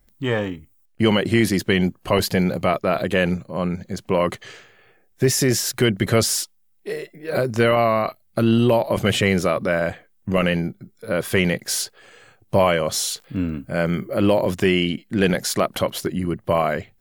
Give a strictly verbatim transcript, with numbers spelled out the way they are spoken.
Yeah. Your mate Hughesy's been posting about that again on his blog. This is good because uh, there are a lot of machines out there running uh, Phoenix BIOS. Mm. Um, a lot of the Linux laptops that you would buy